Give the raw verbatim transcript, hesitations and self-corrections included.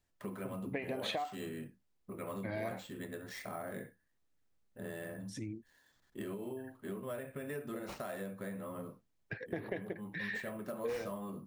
Programando Vendendo chá. bot, programando É, bot, vendendo char. É, sim. eu, eu não era empreendedor nessa época aí, não. Eu, eu não, não tinha muita É, noção